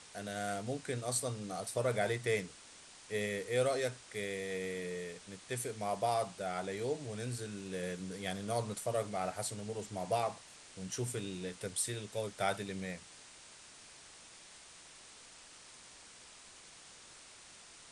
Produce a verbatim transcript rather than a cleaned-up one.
انا ممكن اصلا اتفرج عليه تاني. ايه إيه رأيك؟ إيه نتفق مع بعض على يوم وننزل، آه، يعني نقعد نتفرج على حسن ومرقص مع بعض، ونشوف التمثيل القوي بتاع عادل امام.